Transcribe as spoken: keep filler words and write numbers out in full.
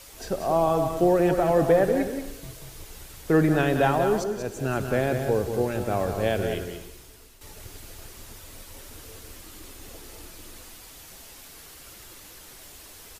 uh, four amp hour battery, thirty-nine dollars. That's not bad for a four amp hour battery.